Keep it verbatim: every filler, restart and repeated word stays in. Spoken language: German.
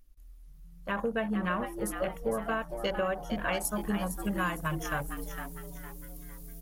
Darüber hinaus ist er Torwart der deutschen Eishockeynationalmannschaft.